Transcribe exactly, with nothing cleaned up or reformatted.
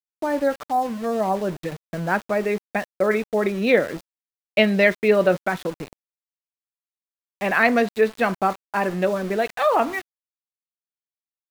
why they're called virologists, and that's why they spent thirty, forty years in their field of specialty. And I must just jump up out of nowhere and be like, oh, I'm going to